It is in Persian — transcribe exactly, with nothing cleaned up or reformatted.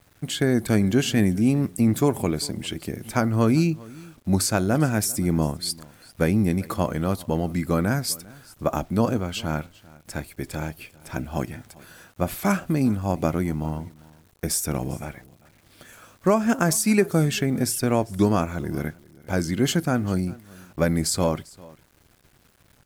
چه تا اینجا شنیدیم اینطور خلاصه میشه که تنهایی مسلم هستی ماست و این یعنی کائنات با ما بیگانه است و ابناء بشر تک به تک تنهایند و فهم اینها برای ما اضطراب آوره. راه اصیل کاهش این اضطراب دو مرحله داره: پذیرش تنهایی و نثار